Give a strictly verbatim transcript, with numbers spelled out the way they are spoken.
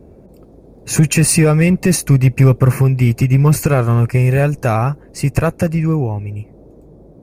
Successivamente studi più approfonditi dimostrarono che in realtà si tratta di due uomini.